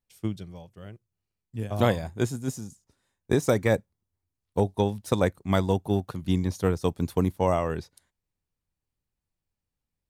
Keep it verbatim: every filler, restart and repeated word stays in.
food's involved, right? Yeah. Um, oh yeah. This is this is this I get. I'll go to like my local convenience store that's open twenty-four hours.